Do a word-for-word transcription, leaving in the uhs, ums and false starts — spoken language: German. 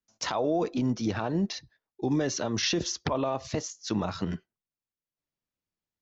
Tau in die Hand, um es am Schiffspoller festzumachen.